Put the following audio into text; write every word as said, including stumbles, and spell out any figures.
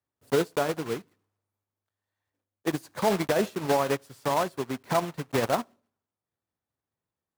first day of the week. It is a congregation-wide exercise where we come together